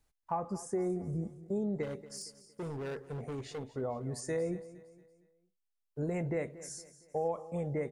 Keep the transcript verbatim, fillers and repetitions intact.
How to say the index finger in Haitian Creole? You say l'index or index.